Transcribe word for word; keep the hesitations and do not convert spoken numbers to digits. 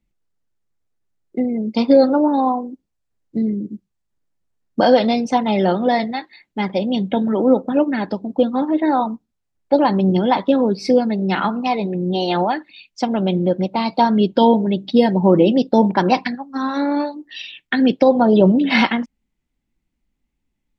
Ừ, thấy thương đúng không? Ừ. Bởi vậy nên sau này lớn lên á, mà thấy miền Trung lũ lụt á, lúc nào tôi cũng khuyên hết hết đó không? Tức là mình nhớ lại cái hồi xưa mình nhỏ, gia đình mình nghèo á, xong rồi mình được người ta cho mì tôm này kia, mà hồi đấy mì tôm cảm giác ăn không ngon, ăn mì tôm mà giống như là ăn